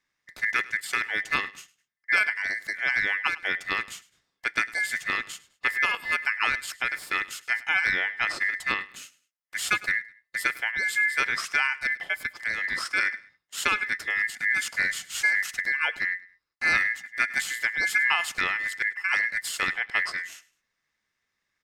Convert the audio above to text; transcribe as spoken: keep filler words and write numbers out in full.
Conducted several tests, none of the hormone mental tests, but the Lucy test has not had the widespread effects of hormone acid attacks. The second is that for reasons that are still imperfectly understood, side effects in this case seems to be open, and that this is the reason Oscar has been crying at several touches.